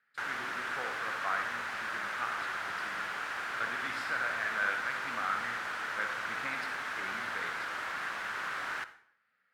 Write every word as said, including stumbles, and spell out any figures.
skulle udfordre Biden i de demokratiske partier. Og det viste sig, at han havde rigtig mange republikanske penge bag.